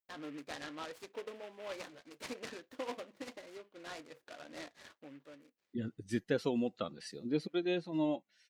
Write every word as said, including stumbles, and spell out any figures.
やむみたいなのもあるし、子供もやむみたいになるとね、良くないですからね、本当に。いや、絶対そう思ったんですよ。で、それでその